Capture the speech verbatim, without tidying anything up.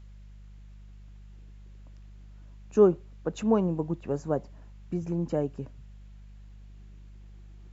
джой почему я не могу тебя звать без лентяйки